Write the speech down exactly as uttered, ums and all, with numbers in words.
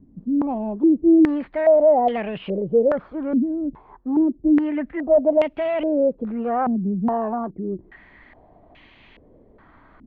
Mistérel rechercher sur le jour, mon pays le plus beau de la terre est celui-là des alentours.